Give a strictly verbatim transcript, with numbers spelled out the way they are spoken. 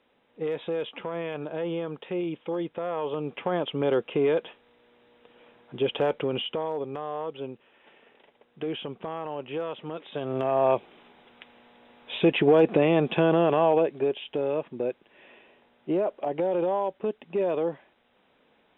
S S Tran A M T three thousand transmitter kit. I just have to install the knobs and do some final adjustments and uh, situate the antenna and all that good stuff. But yep, I got it all put together.